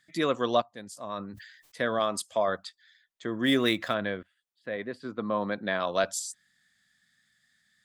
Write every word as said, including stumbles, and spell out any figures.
deal of reluctance on Tehran's part to really kind of say, this is the moment now, let's